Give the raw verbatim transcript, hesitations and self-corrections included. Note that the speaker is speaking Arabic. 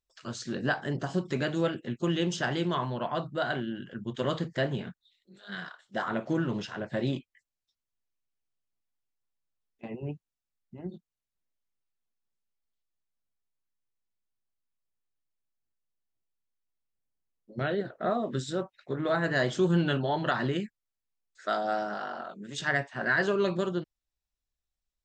اصل لا، انت حط جدول الكل يمشي عليه مع مراعاة بقى ال- البطولات التانية. ده على كله مش على فريق. فاهمني؟ مم. ما هي اه بالظبط، كل واحد هيشوف ان المؤامرة عليه. فمفيش حاجة. انا عايز اقول لك برضو